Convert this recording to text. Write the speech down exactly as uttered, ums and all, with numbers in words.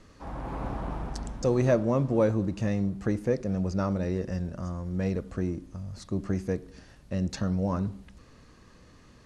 So we had one boy who became prefect and then was nominated and um, made a pre, uh, school prefect in term one.